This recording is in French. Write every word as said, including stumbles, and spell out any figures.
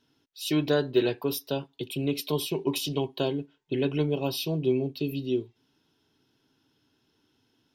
Ciudad de la Costa est une extension occidentale de l'agglomération de Montevideo.